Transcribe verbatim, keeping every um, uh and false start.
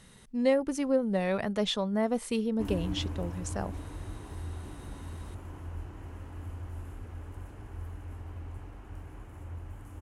Nobody will know, and I shall never see him again, she told herself.